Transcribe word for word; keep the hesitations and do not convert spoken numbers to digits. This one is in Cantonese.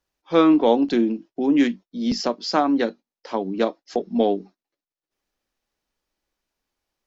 香港段本月二十三日投入服務